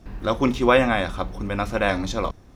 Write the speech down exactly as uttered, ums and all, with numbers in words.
แล้วคุณคิดว่ายังไงอะครับคุณเป็นนักแสดงไม่ใช่หรอ